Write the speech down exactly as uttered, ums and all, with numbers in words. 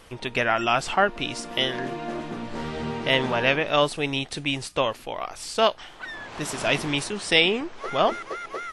to get our last heart piece and and whatever else we need to be in store for us. So this is Aizumizu saying, well,